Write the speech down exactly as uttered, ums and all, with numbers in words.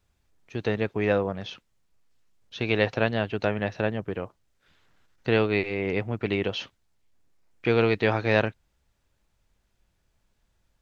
Yo tendría cuidado con eso. Sé que la extraña, yo también la extraño, pero creo que es muy peligroso. Yo creo que te vas a quedar